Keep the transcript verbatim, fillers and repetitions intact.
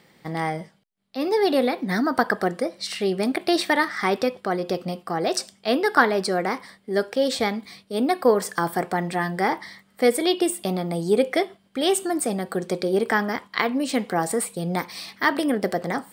இந்த வீடியோவில் நாம் பார்க்க போகிறது Sri Venkateswara hitech polytechnic college. இந்த காலேஜோட லொக்கேஷன், என்ன கோர்ஸ் ஆஃபர் பண்ணுறாங்க, ஃபெசிலிட்டிஸ் என்னென்ன இருக்குது, பிளேஸ்மெண்ட்ஸ் என்ன கொடுத்துட்டு இருக்காங்க, அட்மிஷன் ப்ராசஸ் என்ன அப்படிங்கிறத பற்றின